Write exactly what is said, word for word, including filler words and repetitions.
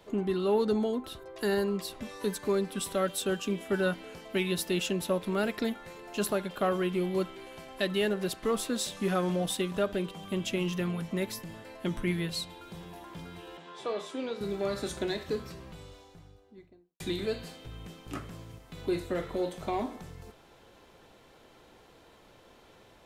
below the mode, and it's going to start searching for the radio stations automatically, just like a car radio would. At the end of this process, you have them all saved up and can change them with next and previous. So as soon as the device is connected, you can leave it, wait for a call to come,